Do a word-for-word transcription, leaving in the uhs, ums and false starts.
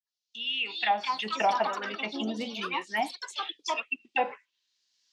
E o prazo de troca dela ali é quinze dias, né. Só que